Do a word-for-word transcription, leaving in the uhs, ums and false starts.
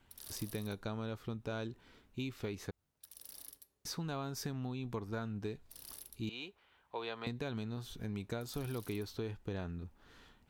si tenga cámara frontal y Face I D. Es un avance muy importante y obviamente, al menos en mi caso, es lo que yo estoy esperando.